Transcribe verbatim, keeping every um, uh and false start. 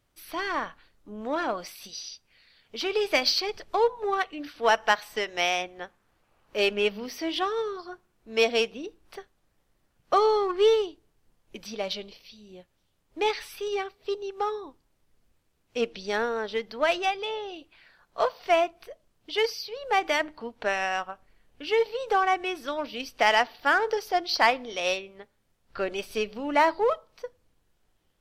Ça, moi aussi. Je les achète au moins une fois par semaine. Aimez-vous ce genre, Meredith? Oh oui, dit la jeune fille. Merci infiniment. Eh bien, je dois y aller. Au fait, je suis Madame Cooper. Je vis dans la maison juste à la fin de Sunshine Lane. Connaissez-vous la route?